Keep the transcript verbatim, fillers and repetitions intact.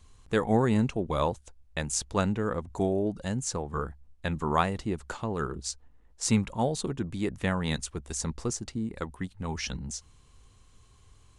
Their oriental wealth and splendor of gold and silver and variety of colors seemed also to be at variance with the simplicity of Greek notions.